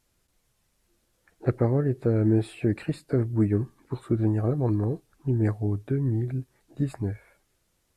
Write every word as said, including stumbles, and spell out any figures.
La parole est à Monsieur Christophe Bouillon, pour soutenir l'amendement numéro deux mille dix-neuf.